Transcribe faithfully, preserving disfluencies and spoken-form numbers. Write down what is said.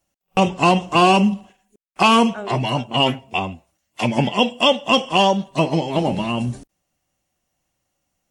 Um, um, um, um, um, um, um, um, um, um, um, um, um, um, um, um, um, um.